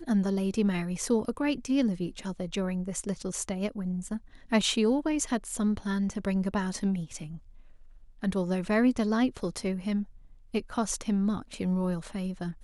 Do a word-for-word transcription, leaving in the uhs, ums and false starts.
and the Lady Mary saw a great deal of each other during this little stay at Windsor, as she always had some plan to bring about a meeting, and although very delightful to him, it cost him much in royal favour.